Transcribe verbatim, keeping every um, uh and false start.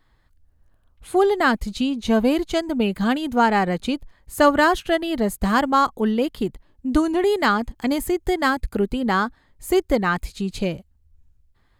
ફૂલનાથજી ઝવેરચંદ મેઘાણી દ્વારા રચિત સૌરાષ્ટ્રની રસધારમાં ઉલ્લેખિત ધૂંધળીનાથ અને સિદ્ધનાથ કૃતિના સિદ્ધનાથજી છે.